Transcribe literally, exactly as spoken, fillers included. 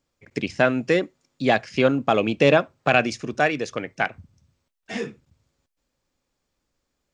electrizante y acción palomitera para disfrutar y desconectar.